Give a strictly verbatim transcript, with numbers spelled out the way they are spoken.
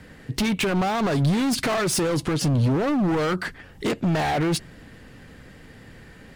Teacher mama, used car salesperson, your work, it matters.